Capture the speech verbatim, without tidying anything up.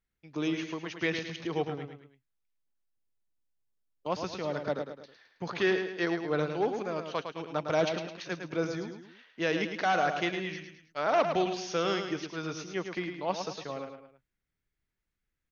Inglês foi uma experiência de terror pra mim. Nossa senhora, cara. Porque eu, eu era novo, né? Só que na prática eu nunca saí do Brasil. E aí, cara, aqueles. Ah, bolo de sangue, as coisas assim, eu fiquei. Nossa senhora.